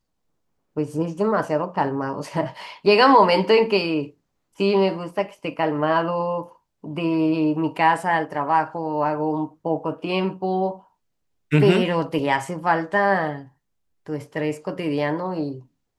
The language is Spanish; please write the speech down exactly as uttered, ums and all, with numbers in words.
Pues sí, es demasiado calmado, o sea, llega un momento en que sí me gusta que esté calmado, de mi casa al trabajo hago un poco tiempo, Ujú. pero te hace falta tu estrés cotidiano y